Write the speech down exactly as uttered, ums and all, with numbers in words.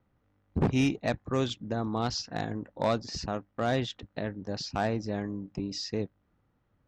He approached the mast and was surprised at the size and the shape.